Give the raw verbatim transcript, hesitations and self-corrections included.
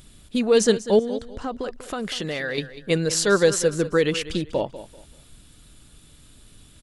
He was an old public functionary in the service of the British people.